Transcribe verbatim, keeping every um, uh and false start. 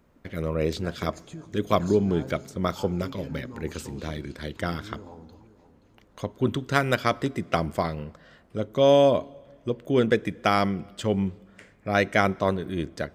การเรสนะครับด้วยความร่วมมือกับสมาคมนักออกแบบเรขสินไทยหรือไทก้าครับขอบคุณทุกท่านนะครับที่ติดตามฟังแล้วก็รบกวนไปติดตามชมรายการตอนอื่นๆจาก